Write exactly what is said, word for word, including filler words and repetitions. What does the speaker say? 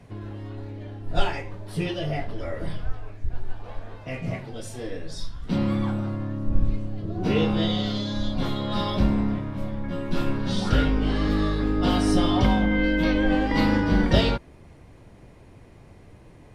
Alright, to the heckler and hecklesses. Living alone, singing my song.